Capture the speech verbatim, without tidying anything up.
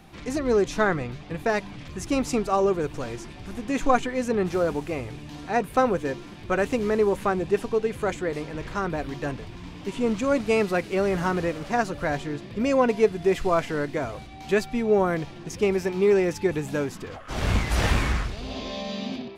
isn't really charming. In fact, this game seems all over the place, but the Dishwasher is an enjoyable game. I had fun with it, but I think many will find the difficulty frustrating and the combat redundant. If you enjoyed games like Alien Hominid and Castle Crashers, you may want to give the Dishwasher a go. Just be warned, this game isn't nearly as good as those two.